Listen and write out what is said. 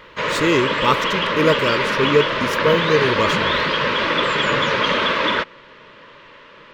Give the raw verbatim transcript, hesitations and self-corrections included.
সে Park Street এলাকার সৈয়দ ইসমাইল লেনের বাসিন্দা।